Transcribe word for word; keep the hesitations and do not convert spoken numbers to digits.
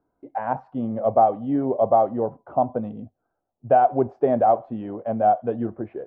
asking about you, about your company, that would stand out to you and that, that you'd appreciate?